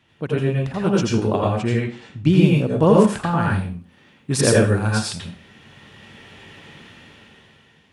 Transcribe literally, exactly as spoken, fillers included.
but an intelligible object being above time is everlasting.